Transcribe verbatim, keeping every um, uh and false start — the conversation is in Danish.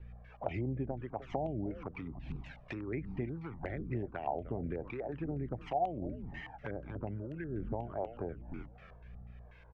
Og hele det, der ligger forud, fordi det er jo ikke selve valget, der er afgørende der. Det er alt det, der ligger forud. Er der mulighed for, at